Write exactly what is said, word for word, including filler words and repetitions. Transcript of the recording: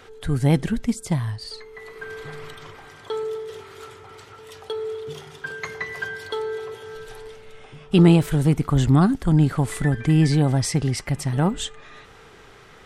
του δέντρου της τζαζ. Είμαι η Αφροδίτη Κοσμά, τον ήχο φροντίζει ο Βασίλης Κατσαρός